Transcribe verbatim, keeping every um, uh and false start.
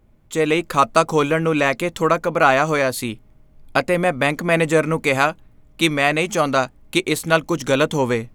ਬੱਚੇ ਲਈ ਖਾਤਾ ਖੋਲ੍ਹਣ ਨੂੰ ਲੈ ਕੇ ਥੋੜ੍ਹਾ ਘਬਰਾਇਆ ਹੋਇਆ ਸੀ ਅਤੇ ਮੈਂ ਬੈਂਕ ਮੈਨੇਜਰ ਨੂੰ ਕਿਹਾ ਕਿ ਮੈਂ ਨਹੀਂ ਚਾਹੁੰਦਾ ਕਿ ਇਸ ਨਾਲ ਕੁੱਝ ਗਲਤ ਹੋਵੇ।